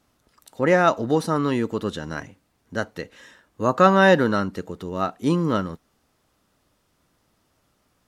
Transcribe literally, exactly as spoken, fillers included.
こりゃお坊さんの言うことじゃない。だって若返るなんてことは因果の